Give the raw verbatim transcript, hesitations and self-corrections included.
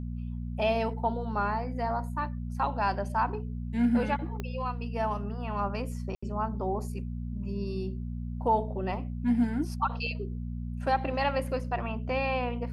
É, eu como mais ela sa- salgada, sabe? Eu já Uhum, comi, uma amiga minha uma vez fez uma doce de coco, né? uhum. Só que foi a primeira vez que eu experimentei, eu ainda